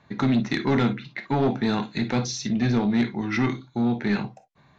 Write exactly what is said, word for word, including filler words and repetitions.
le Comité olympique européen et participe désormais aux Jeux européens.